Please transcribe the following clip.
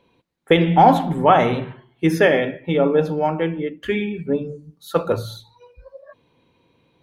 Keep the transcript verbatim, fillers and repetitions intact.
When asked why, he said he always wanted a three-ring circus.